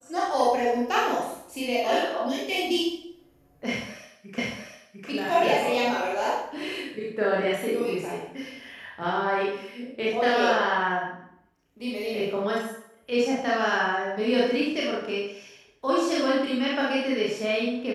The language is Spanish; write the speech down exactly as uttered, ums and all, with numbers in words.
¿no? O preguntamos, si de, oh, no entendí. Victoria se llama, ¿verdad? Victoria, sí, sí, sí. Ay, estaba... Dime, dime. Eh, como es, ella estaba medio triste porque hoy llegó el primer paquete de Shane que